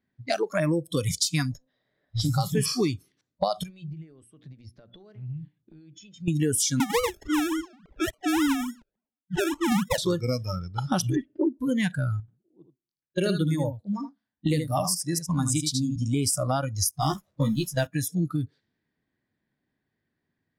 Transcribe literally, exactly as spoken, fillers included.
iar lucrai la opt ore, eficient. Și în cazul să spui patru mii de lei o sută de vizitatori, uh-huh. cinci mii de lei o sută cincizeci. Gradare, da? Așa, tu îi pui până ca rândul meu acum, legal, să crezi până la zece mii de lei salariu de stat, condiții, dar presupun că